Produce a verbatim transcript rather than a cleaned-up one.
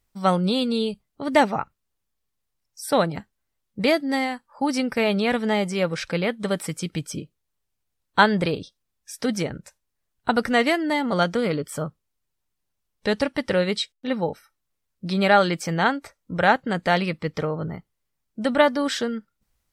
В волнении вдова. Соня. Бедная, худенькая, нервная девушка лет двадцати пяти. Андрей. Студент. Обыкновенное молодое лицо. Петр Петрович Львов. Генерал-лейтенант, брат Натальи Петровны. Добродушен,